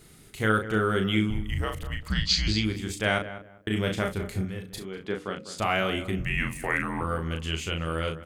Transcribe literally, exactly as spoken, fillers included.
character, and you you have to be pretty choosy with your stat. Pretty much have to commit to a different style. You can be a fighter or a magician or a